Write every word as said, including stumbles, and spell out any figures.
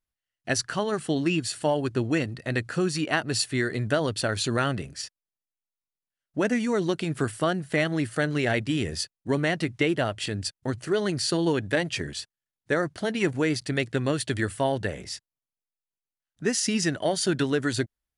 as colorful leaves fall with the wind and a cozy atmosphere envelops our surroundings. Whether you are looking for fun family-friendly ideas, romantic date options, or thrilling solo adventures, there are plenty of ways to make the most of your fall days. This season also delivers a